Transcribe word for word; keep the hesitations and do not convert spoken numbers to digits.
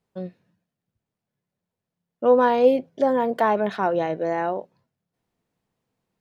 อืม รู้ไหม เรื่องนั้นกลายเป็นข่าวใหญ่ไปแล้ว